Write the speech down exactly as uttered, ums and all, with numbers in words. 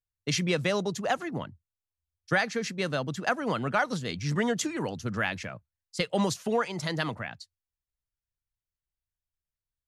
They should be available to everyone. Drag shows should be available to everyone, regardless of age. You should bring your two-year-old to a drag show. Say almost four in ten Democrats.